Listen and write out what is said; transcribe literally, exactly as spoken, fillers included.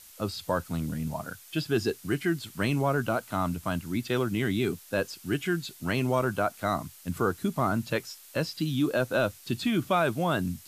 of sparkling rainwater. Just visit richards rainwater dot com to find a retailer near you. That's richards rainwater dot com. And for a coupon, text S T U F F to two five one